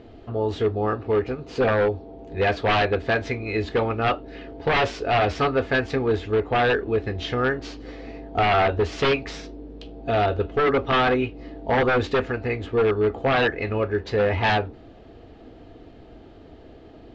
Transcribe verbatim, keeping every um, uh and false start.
Animals are more important, so that's why the fencing is going up. Plus, uh, some of the fencing was required with insurance. Uh, the sinks, uh, the porta potty, all those different things were required in order to have